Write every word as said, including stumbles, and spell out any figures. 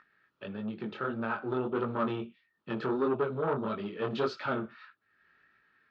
And then you can turn that little bit of money into a little bit more money and just kind of